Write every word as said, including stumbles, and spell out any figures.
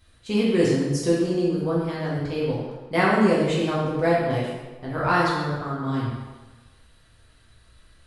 She had risen and stood leaning with one hand on the table. Now in the other she held the bread knife, and her eyes were upon mine.